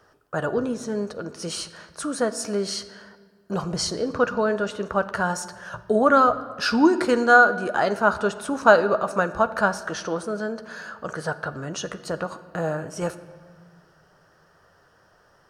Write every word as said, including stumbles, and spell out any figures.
bei der Uni sind und sich zusätzlich noch ein bisschen Input holen durch den Podcast, oder Schulkinder, die einfach durch Zufall auf meinen Podcast gestoßen sind und gesagt haben, Mensch, da gibt es ja doch äh, sehr